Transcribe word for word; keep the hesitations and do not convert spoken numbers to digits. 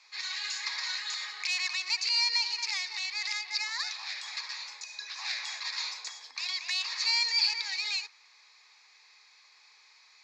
तेरे बिन जिया नहीं जाए मेरे राजा, दिल बेचैन है थोड़ी ले